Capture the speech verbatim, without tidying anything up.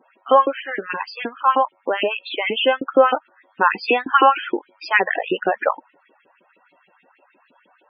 沟氏马先蒿为玄参科马先蒿属下的一个种。